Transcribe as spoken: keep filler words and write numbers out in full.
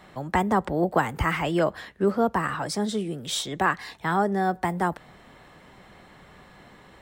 我们搬到博物馆，它还有如何把好像是陨石吧，然后呢搬到